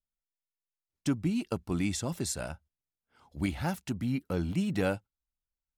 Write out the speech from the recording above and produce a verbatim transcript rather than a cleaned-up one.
To be a police officer, we have to be a leader